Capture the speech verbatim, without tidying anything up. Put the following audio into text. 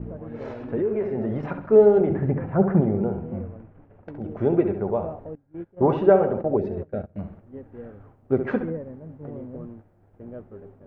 자, 여기에서 이제 이 사건이 터진 가장 큰 이유는 음. 이 구영배 대표가 요 시장을 좀 보고 있으니까 음. 우리 큐